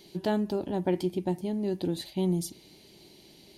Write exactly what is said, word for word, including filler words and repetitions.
Por tanto, la participación de otros genes